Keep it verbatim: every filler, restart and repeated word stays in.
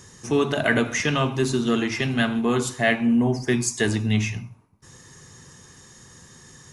Before the adoption of this resolution, members had no fixed designation.